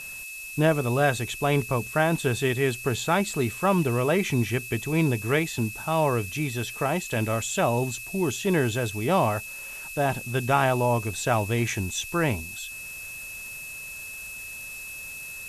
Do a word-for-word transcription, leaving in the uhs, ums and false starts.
Nevertheless, explained Pope Francis, it is precisely from the relationship between the grace and power of Jesus Christ and ourselves, poor sinners as we are, that the dialogue of salvation springs.